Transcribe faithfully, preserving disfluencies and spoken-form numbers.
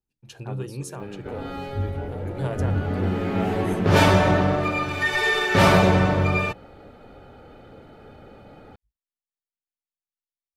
程度的影响这个股票的价格。